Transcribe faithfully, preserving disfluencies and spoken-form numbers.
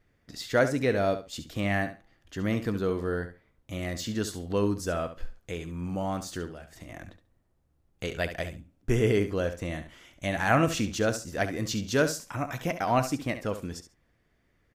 She tries to get up. She can't. Jermaine comes over, and she just loads up a monster left hand. A, like a big left hand. And I don't know if she just... I, and she just... I, don't, I can't. I honestly can't tell from this